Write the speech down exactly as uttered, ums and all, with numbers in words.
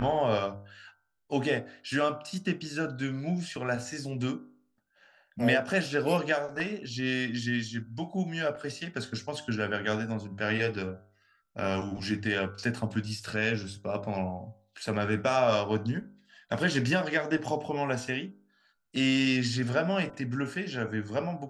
Euh, ok, j'ai eu un petit épisode de mou sur la saison deux, mais Ouais. après, j'ai re-regardé, j'ai, j'ai, j'ai beaucoup mieux apprécié parce que je pense que je l'avais regardé dans une période euh, où j'étais euh, peut-être un peu distrait, je sais pas, pendant... ça m'avait pas euh, retenu. Après, j'ai bien regardé proprement la série et j'ai vraiment été bluffé, j'avais vraiment beaucoup